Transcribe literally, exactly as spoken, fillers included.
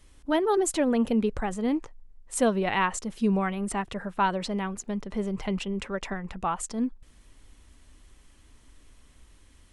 "When will Mister Lincoln be president?" Sylvia asked a few mornings after her father's announcement of his intention to return to Boston.